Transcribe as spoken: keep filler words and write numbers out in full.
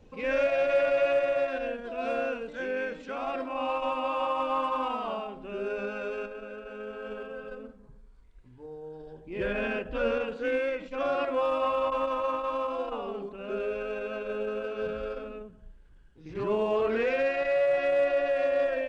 Jolie